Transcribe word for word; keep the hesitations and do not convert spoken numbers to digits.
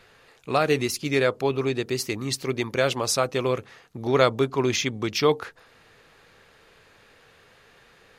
La redeschiderea podului de peste Nistru din preajma satelor Gura Bâcului și Băcioc,